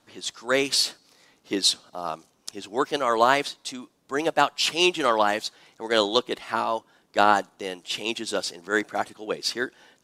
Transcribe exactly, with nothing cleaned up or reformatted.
his grace, his, um, his work in our lives to bring about change in our lives. And we're going to look at how God then changes us in very practical ways. Here,